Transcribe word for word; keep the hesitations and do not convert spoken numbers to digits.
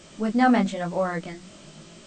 with no mention of Oregon.